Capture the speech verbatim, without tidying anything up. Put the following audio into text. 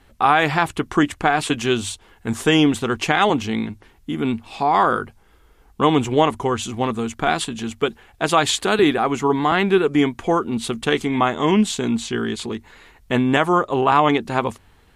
I have to preach passages and themes that are challenging and even hard. Romans one, of course, is one of those passages. But as I studied, I was reminded of the importance of taking my own sin seriously and never allowing it to have a